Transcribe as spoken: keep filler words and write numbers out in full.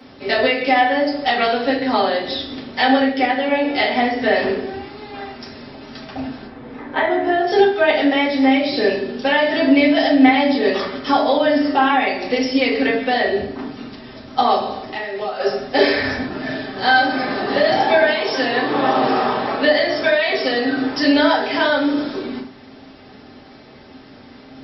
That we're gathered at Rutherford College, and what a gathering it has been. I'm a person of great imagination, but I could have never imagined how awe-inspiring this year could have been. Oh, and it was. um, the inspiration, the inspiration did not come